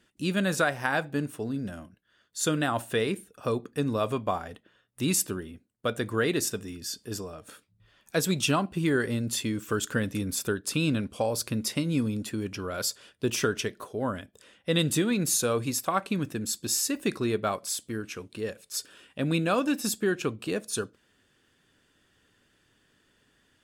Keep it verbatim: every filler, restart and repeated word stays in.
even as I have been fully known. So now faith, hope, and love abide, these three, but the greatest of these is love. As we jump here into First Corinthians thirteen, and Paul's continuing to address the church at Corinth, and in doing so, he's talking with them specifically about spiritual gifts. And we know that the spiritual gifts are